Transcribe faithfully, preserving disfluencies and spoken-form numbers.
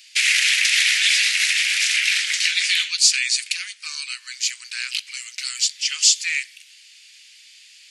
The only thing I would say is if Gary Barlow rings you one day out of the blue and goes, Justin,